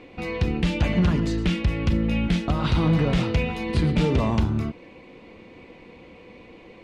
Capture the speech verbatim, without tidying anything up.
At night, a hunger to belong.